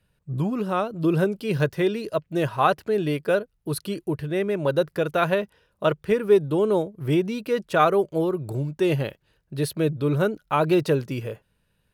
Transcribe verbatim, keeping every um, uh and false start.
दूल्हा दुल्हन की हथेली अपने हाथ में लेकर उसकी उठने में मदद करता है और फिर वे दोनों वेदी के चारों ओर घूमते हैं, जिसमें दुल्हन आगे चलती है।